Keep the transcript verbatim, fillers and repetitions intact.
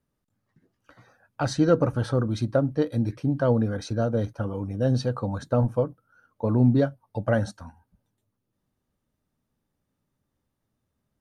Ha sido profesor visitante en distintas universidades estadounidenses como Stanford, Columbia o Princeton.